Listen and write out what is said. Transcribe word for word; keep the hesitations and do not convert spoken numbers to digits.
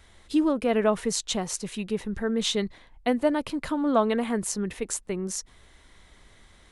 He will get it off his chest if you give him permission, and then I can come along in a hansom and fix things.